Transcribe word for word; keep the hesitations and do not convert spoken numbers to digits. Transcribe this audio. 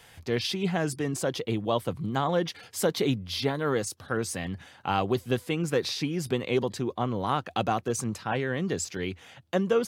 She has been such a wealth of knowledge, such a generous person uh, with the things that she's been able to unlock about this entire industry. And those